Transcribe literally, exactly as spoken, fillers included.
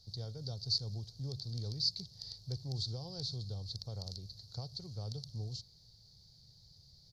Tajā gadā tas jau būtu ļoti lieliski, bet mūsu galvenais uzdevums ir parādīt, ka katru gadu mūsu